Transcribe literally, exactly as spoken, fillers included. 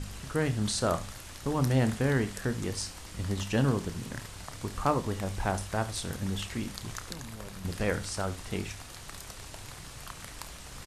The Grey himself, though a man very courteous in his general demeanor, would probably have passed Vavasor in the street with no more than the barest salutation.